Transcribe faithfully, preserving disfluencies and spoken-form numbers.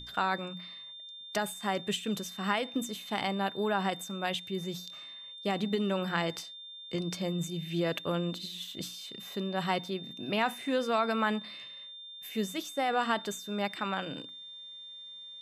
tragen, dass halt bestimmtes Verhalten sich verändert oder halt zum Beispiel sich ja die Bindung halt intensiviert. Und ich, ich finde halt, je mehr Fürsorge man für sich selber hat, desto mehr kann man